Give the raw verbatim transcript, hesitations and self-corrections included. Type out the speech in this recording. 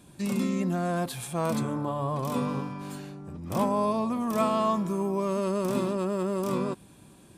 Seen at Fatima and all around the world.